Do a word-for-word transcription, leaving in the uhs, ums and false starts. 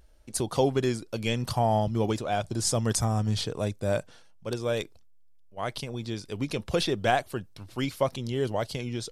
until COVID is again calm. We'll wait till after the summertime and shit like that. But it's like, why can't we just, if we can push it back for three fucking years, why can't you just